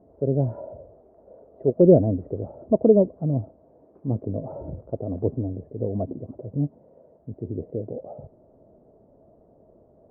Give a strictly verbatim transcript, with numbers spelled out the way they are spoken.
それが証拠ではないんですけど、まあ、これがあの牧の方の墓碑なんですけど、お牧の方ですね。光秀聖母。